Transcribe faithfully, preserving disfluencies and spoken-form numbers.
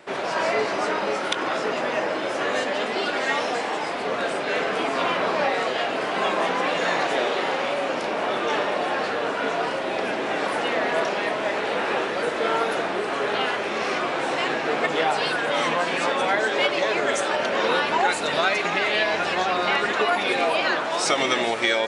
Some of them will heal.